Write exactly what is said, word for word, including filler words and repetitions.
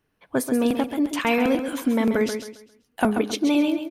was made up entirely of members originating